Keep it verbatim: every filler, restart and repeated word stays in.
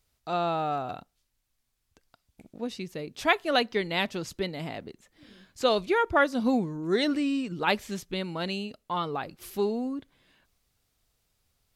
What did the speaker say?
uh, what she say? Tracking like your natural spending habits. So if you're a person who really likes to spend money on like food,